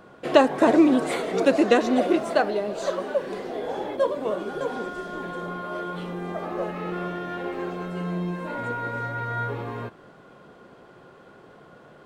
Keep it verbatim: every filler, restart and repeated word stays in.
Так кормить, что ты даже не представляешь. Ну, вон, ну, будет.